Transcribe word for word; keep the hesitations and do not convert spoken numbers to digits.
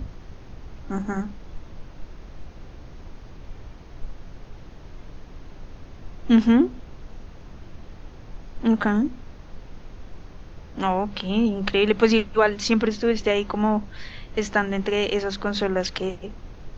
Ajá. Ujú. Ok. Ok, increíble. Pues igual siempre estuviste ahí como estando entre esas consolas que